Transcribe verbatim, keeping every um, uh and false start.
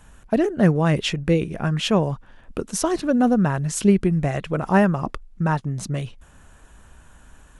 I don't know why it should be, I'm sure, but the sight of another man asleep in bed when I am up maddens me.